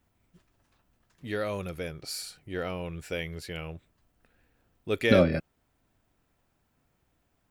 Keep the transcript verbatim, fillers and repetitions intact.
your own events, your own things, you know. Look at... Oh, yeah.